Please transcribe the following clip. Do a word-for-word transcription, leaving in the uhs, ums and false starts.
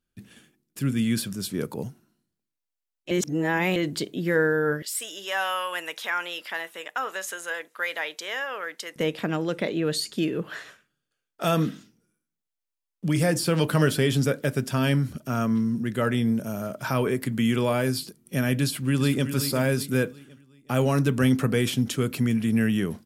through the use of this vehicle? Is did your C E O and the county kind of think, oh, this is a great idea, or did they kind of look at you askew? Um, we had several conversations at, at the time um, regarding uh, how it could be utilized, and I just really just emphasized really, that really, really, I wanted to bring probation to a community near you.